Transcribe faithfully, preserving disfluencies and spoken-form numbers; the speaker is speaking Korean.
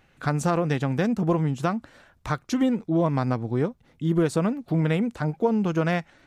간사로 내정된 더불어민주당 박주민 의원 만나보고요. 이 부에서는 국민의힘 당권 도전에